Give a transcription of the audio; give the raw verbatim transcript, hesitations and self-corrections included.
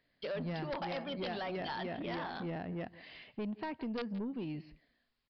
do yeah, yeah, everything yeah, like yeah, that. Yeah, yeah, yeah, yeah, yeah. In fact, in those movies,